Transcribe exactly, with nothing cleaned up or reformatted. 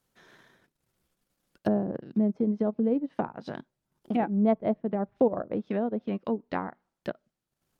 uh, mensen in dezelfde levensfase. Of ja. net even daarvoor, weet je wel. Dat je denkt, oh, daar, dat,